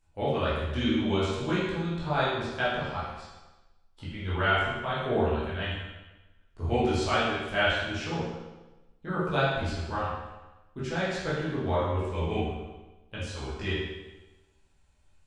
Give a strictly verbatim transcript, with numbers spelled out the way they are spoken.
All that I could do was to wait till the tide was at the highest, keeping the raft with my oar like an anchor, to hold it silent fast to the shore, near a flat piece of ground, which I expected the water would flow over, and so it did.